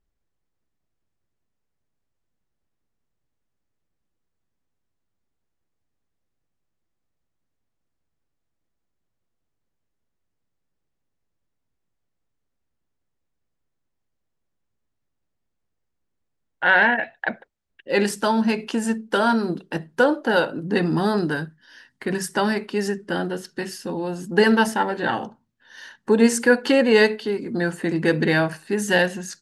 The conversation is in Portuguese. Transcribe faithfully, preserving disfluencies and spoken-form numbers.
É, é- eles estão requisitando, é tanta demanda que eles estão requisitando as pessoas dentro da sala de aula. Por isso que eu queria que meu filho Gabriel fizesse esse